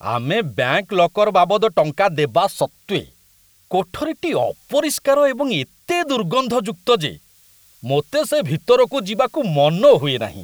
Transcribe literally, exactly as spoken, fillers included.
ଆମେ bank locker ବାବଦ ଟଙ୍କା ଦେବା ସତ୍ତ୍ୱେ, କୋଠରୀଟି ଅପରିଷ୍କାର ଏବଂ ଏତେ ଦୁର୍ଗନ୍ଧଯୁକ୍ତ ଯେ ମୋତେ ସେ ଭିତରକୁ ଯିବାକୁ ମନ ହୁଏ ନାହିଁ।